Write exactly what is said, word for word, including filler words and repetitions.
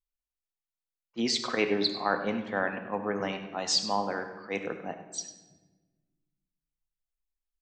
These craters are in turn overlain by smaller craterlets.